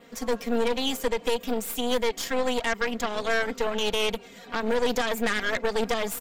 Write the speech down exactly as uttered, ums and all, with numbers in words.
to the community so that they can see that truly every dollar donated um, really does matter. It really does